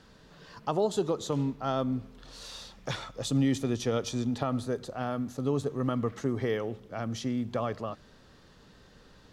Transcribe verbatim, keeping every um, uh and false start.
I've also got some um, some news for the church in terms that um, for those that remember Prue Hale, um, she died last.